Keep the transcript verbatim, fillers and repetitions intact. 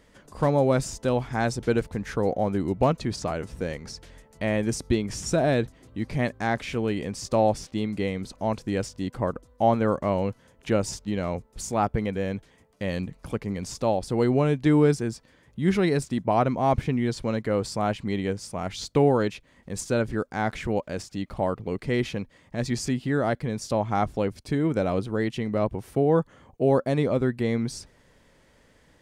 Chrome O S still has a bit of control on the Ubuntu side of things. And this being said, you can't actually install Steam games onto the S D card on their own, just, you know, slapping it in and clicking install. So what you want to do is, is usually it's the bottom option. You just want to go slash media slash storage instead of your actual S D card location. As you see here, I can install Half-Life two that I was raging about before, or any other games.